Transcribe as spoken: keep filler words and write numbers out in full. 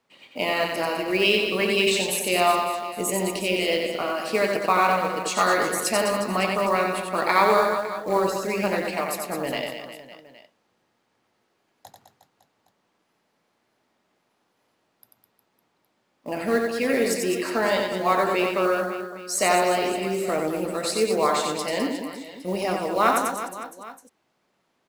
And uh, the radiation scale is indicated uh, here at the bottom of the chart. It's ten micrograms per hour or three hundred counts per minute. Now here is the current water vapor satellite view from the University of Washington. And we have lots of